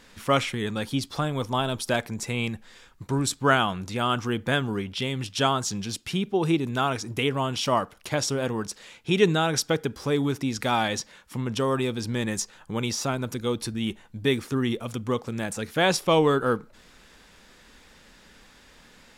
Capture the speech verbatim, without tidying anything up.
frustrated. Like, he's playing with lineups that contain Bruce Brown, DeAndre Bembry, James Johnson, just people he did not expect, Day'Ron Sharpe, Kessler Edwards. He did not expect to play with these guys for majority of his minutes when he signed up to go to the big three of the Brooklyn Nets. Like, fast forward, or